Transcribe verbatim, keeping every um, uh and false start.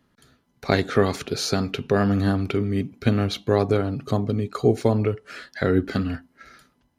Pycroft is sent to Birmingham to meet Pinner's brother and company co-founder Harry Pinner.